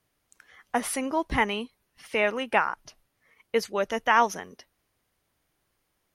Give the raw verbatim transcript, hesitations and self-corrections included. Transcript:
A single penny, fairly got, is worth a thousand.